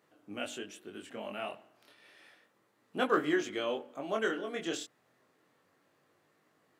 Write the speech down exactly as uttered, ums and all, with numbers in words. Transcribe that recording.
message that has gone out. A number of years ago, I'm wondering, let me just